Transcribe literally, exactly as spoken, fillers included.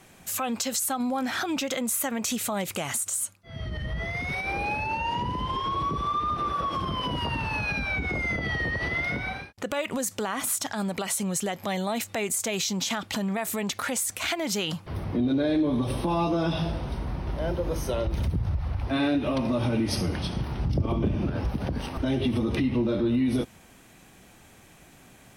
front of some one hundred seventy-five guests. The boat was blessed, and the blessing was led by Lifeboat Station chaplain Reverend Chris Kennedy. In the name of the Father, and of the Son, and of the Holy Spirit. Amen. Thank you for the people that will use it.